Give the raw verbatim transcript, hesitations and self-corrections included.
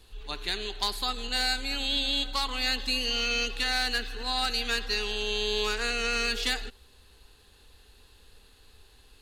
وكم قصمنا من قرية كانت ظالمة وأنشأنا